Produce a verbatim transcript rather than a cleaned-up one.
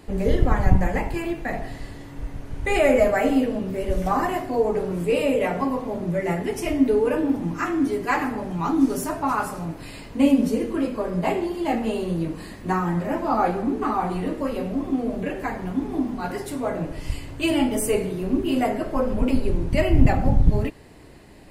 வளர்ந்தள கெரிப்ப பேழ வயிறும் வெறும் பாரகோடும் வேழ முகமும் விளங்கு செந்தூரமும் அஞ்சு கரமும் அங்குச பாசமும் நெஞ்சில் குடிக்கொண்ட நீலமேனியும் நான்றவாயும் நாளிரு புயமும் மூன்று கண்ணும் மும்மது சுவடும் இரண்டு செவியும் இலங்கு பொன்முடியும் திரண்ட முப்பொறி